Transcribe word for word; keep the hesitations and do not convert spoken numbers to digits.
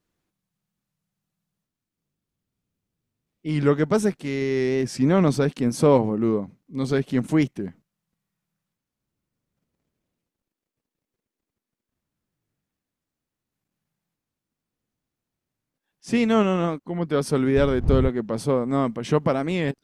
Y lo que pasa es que si no, no sabés quién sos, boludo. No sabés quién fuiste. Sí, no, no, no. ¿Cómo te vas a olvidar de todo lo que pasó? No, pa- yo para mí es